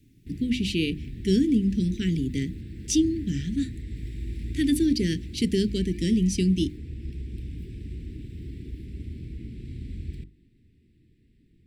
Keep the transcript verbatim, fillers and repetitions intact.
故事是《格林童话》里的金娃娃，它的作者是德国的格林兄弟。